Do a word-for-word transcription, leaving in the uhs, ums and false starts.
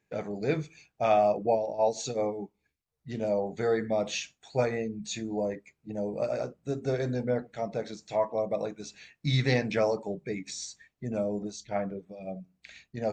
ever live, uh, while also, you know, very much playing to like, you know, uh, the, the in the American context, it's talk a lot about like this evangelical base, you know, this kind of, um, you know,